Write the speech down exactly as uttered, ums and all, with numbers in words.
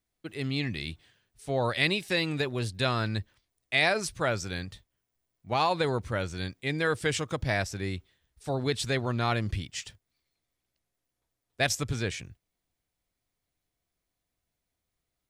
immunity for anything that was done as president, while they were president, in their official capacity, for which they were not impeached. That's the position.